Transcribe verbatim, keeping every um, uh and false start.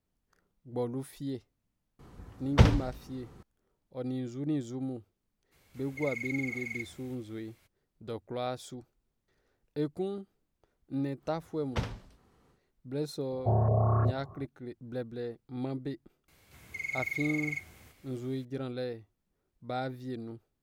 Gbɔlufie, nigimafie, ɔnizunuizumo, beguabeningebesunzue, dɔklɔasu, ekun nnetafuemo, blɛsɔ nyaklekle blɛblɛ mmabe, afin nzue jranlɛ baavienu.